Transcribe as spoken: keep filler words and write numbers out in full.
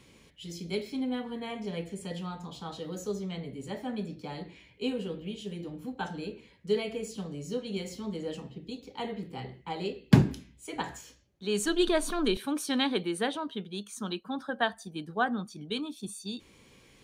Je suis Delphine Lemaire-Brunel, directrice adjointe en charge des ressources humaines et des affaires médicales, et aujourd'hui je vais donc vous parler de la question des obligations des agents publics à l'hôpital. Allez, c'est parti! Les obligations des fonctionnaires et des agents publics sont les contreparties des droits dont ils bénéficient